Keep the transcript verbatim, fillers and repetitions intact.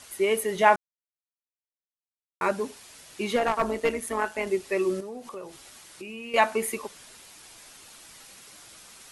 Ciências já e geralmente eles são atendidos pelo núcleo e a psicologia